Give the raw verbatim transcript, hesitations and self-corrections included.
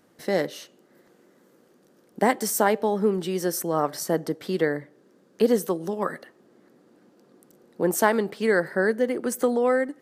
fish. That disciple whom Jesus loved said to Peter, "It is the Lord." When Simon Peter heard that it was the Lord,